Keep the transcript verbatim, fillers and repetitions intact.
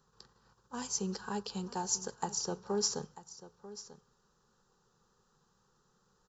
I think I can guess at the person.